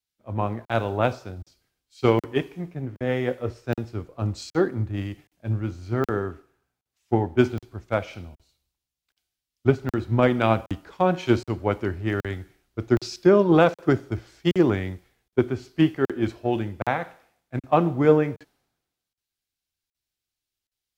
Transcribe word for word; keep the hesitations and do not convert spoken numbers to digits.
among adolescents. So it can convey a sense of uncertainty and reserve for business professionals. Listeners might not be conscious of what they're hearing, but they're still left with the feeling that the speaker is holding back and unwilling to